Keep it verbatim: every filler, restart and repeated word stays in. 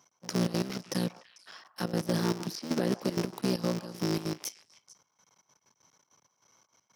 hatuurayo orutaro abazahamuzi barikwenda okwihaho gavumenti